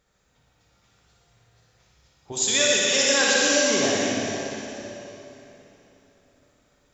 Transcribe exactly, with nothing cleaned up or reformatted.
У Светы день рождения!